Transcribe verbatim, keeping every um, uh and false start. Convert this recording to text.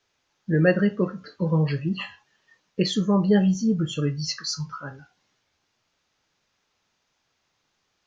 Le madrépote orange vif est souvent bien visible sur le disque central.